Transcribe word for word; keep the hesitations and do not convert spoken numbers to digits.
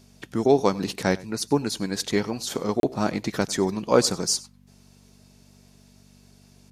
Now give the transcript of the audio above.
Die Büroräumlichkeiten des Bundesministeriums für Europa, Integration und Äußeres.